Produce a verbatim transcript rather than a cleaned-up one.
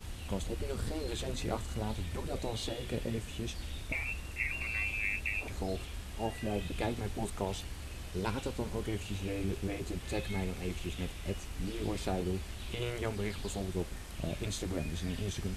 Gast, heb je nog geen recensie achtergelaten? Doe dat dan zeker eventjes. Of jij bekijkt mijn podcast, laat dat dan ook eventjes weten. Tag mij dan eventjes met het Leroy Seidel in jouw bericht bijvoorbeeld op uh, Instagram. Dus een Instagram